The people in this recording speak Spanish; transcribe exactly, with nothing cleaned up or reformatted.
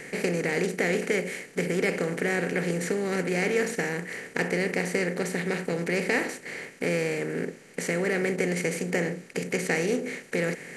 generalista, ¿viste? Desde ir a comprar los insumos diarios a, a tener que hacer cosas más complejas. Eh, seguramente necesitan que estés ahí, pero